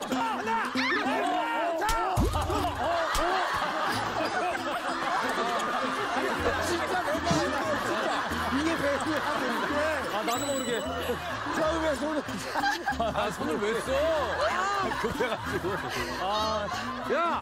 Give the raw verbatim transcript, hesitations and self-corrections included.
하나! 진짜 대박이야. 진짜. 이게 배우야. 아, 나도 모르게. 처음에 손을. 아, 손을 왜 써? 급해가지고. 아, 야!